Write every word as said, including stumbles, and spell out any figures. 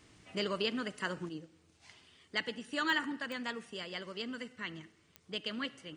del Gobierno de Estados Unidos. La petición a la Junta de Andalucía y al Gobierno de España de que muestren